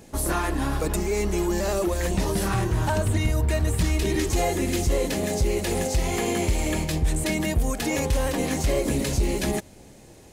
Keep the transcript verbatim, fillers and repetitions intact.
But anywhere where you I see you can see the chain, the chain, the chain, the chain. See the boutique and the chain, the chain.